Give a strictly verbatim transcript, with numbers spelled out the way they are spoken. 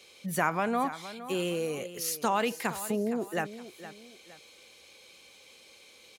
e storica fu la